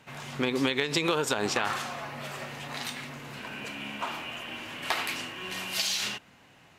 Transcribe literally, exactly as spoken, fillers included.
每每个人经过合掌一下。